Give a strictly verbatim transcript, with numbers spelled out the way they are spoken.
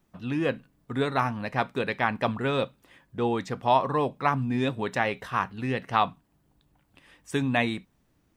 เลือดเรื้อรังนะครับเกิดอาการกำเริบโดยเฉพาะโรคกล้ามเนื้อหัวใจขาดเลือดครับซึ่งใน